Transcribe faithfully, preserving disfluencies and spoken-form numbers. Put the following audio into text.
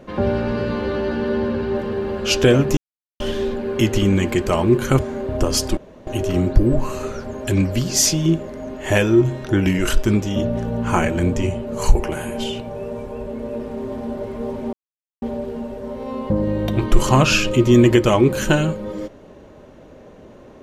Stell dir in deinen Gedanken, dass du in deinem Bauch eine weisse, hell leuchtende, heilende Kugel hast. Und du kannst in deinen Gedanken